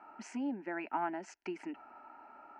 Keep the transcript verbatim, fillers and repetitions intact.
seem very honest, decent.